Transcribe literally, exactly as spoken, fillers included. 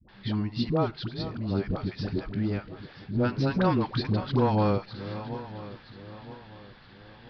Ils sont municipales, parce que on n'avait pas fait celle depuis hier. vingt-cinq ans, donc c'est un score... Euh,